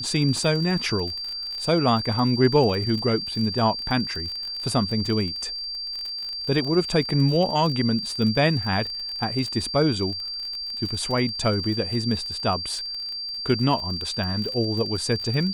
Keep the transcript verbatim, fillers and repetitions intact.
seemed so natural, so like a hungry boy who gropes in the dark pantry for something to eat, that it would have taken more arguments than Ben had at his disposal to persuade Toby that his Mister Stubbs could not understand all that was said to him.